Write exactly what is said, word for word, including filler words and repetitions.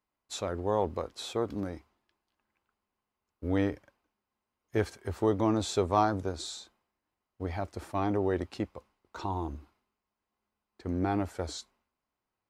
outside world, but certainly we, if, if we're going to survive this, we have to find a way to keep calm, to manifest